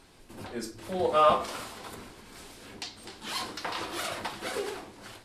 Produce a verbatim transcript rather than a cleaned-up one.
is pull up